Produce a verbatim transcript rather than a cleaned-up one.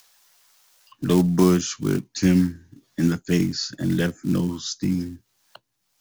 Low Bush whipped him in the face and left no steam.